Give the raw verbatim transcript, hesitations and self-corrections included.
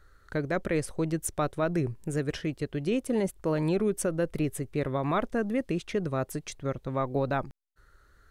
когда происходит спад воды. Завершить эту деятельность планируется до тридцать первого марта две тысячи двадцать четвёртого года.